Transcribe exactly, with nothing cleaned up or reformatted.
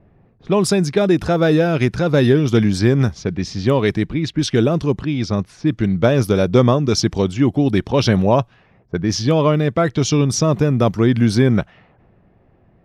Selon le syndicat des travailleurs et travailleuses de l'usine, cette décision aurait été prise puisque l'entreprise anticipe une baisse de la demande de ses produits au cours des prochains mois. Cette décision aura un impact sur une centaine d'employés de l'usine.